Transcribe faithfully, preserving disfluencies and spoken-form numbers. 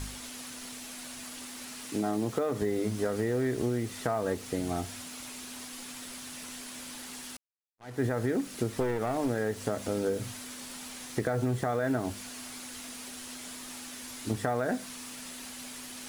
Não, nunca vi. Já vi os chalé que tem lá. Mas tu já viu? Tu foi lá onde é chalé? Ficaste num chalé não? Num chalé?